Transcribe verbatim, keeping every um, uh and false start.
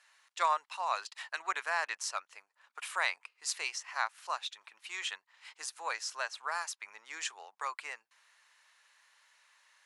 John paused and would have added something, but Frank, his face half flushed in confusion, his voice less rasping than usual, broke in.